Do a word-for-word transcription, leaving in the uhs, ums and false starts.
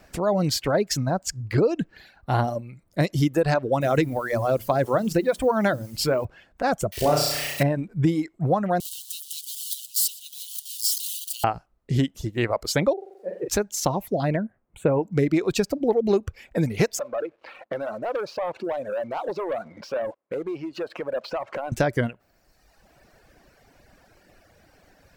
throwing strikes, and that's good. Um, he did have one outing where he allowed five runs. They just weren't earned, so that's a plus. And the one run, uh, he, he gave up a single. It said soft liner, so maybe it was just a little bloop, and then he hit somebody, and then another soft liner, and that was a run. So maybe he's just giving up soft contact. And